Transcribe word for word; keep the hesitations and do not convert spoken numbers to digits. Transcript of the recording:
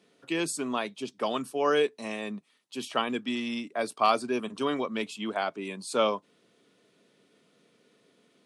and like just going for it and just trying to be as positive and doing what makes you happy. And so